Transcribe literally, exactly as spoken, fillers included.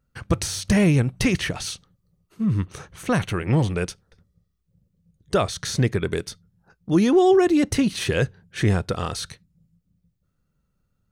but stay and teach us. Hmm, flattering, wasn't it? Dusk snickered a bit. Were you already a teacher? She had to ask.